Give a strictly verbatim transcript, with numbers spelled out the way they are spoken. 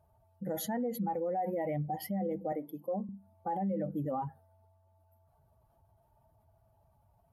Rosales margolariaren pasealekuarekiko paraleloki doa.